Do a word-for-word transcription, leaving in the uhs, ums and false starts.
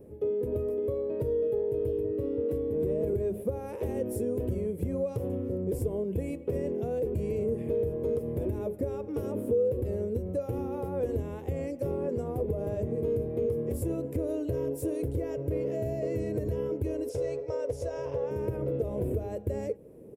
Yeah, if I had to give you up, it's only been a year, and I've got my foot in the door, and I ain't going nowhere. It took a lot to get me in, and I'm gonna take my time. Don't fight that.